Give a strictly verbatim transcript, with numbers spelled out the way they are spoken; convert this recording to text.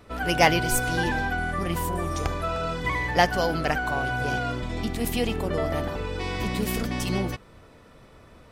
regali respiro, un rifugio. La tua ombra accoglie, i tuoi fiori colorano, i tuoi frutti nutrono.